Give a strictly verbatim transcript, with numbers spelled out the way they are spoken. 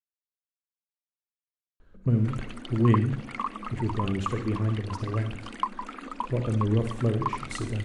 At the moment, the wind, which was blowing straight behind him as they ran, brought them the rough flourish of cigar.